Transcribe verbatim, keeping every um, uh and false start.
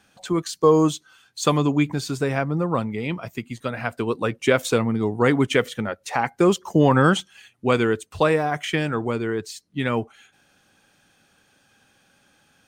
to expose some of the weaknesses they have in the run game. I think he's going to have to, like Jeff said, I'm going to go right with Jeff. He's going to attack those corners, whether it's play action or whether it's, you know,